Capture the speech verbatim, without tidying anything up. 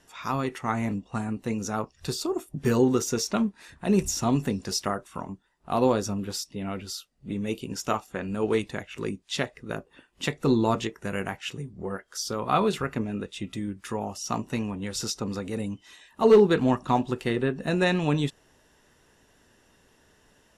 how I try and plan things out to sort of build a system. I need something to start from. Otherwise, I'm just, you know, just be making stuff and no way to actually check that, check the logic that it actually works. So I always recommend that you do draw something when your systems are getting a little bit more complicated. And then when you